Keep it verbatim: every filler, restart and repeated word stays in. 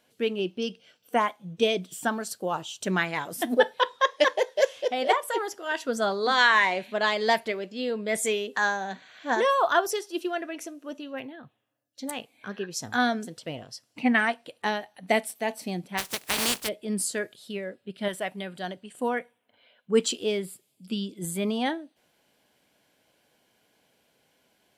bring a big, fat, dead summer squash to my house. Hey, that summer squash was alive, but I left it with you, Missy. Uh, huh. No, I was just, if you want to bring some with you right now, tonight, I'll give you some, um, some tomatoes. Can I, uh, that's, that's fantastic. I need to insert here because I've never done it before, which is the zinnia.